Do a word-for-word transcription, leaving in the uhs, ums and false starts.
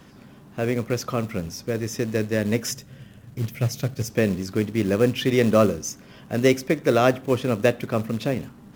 having a press conference where they said that their next infrastructure spend is going to be eleven trillion dollars, and they expect the large portion of that to come from China.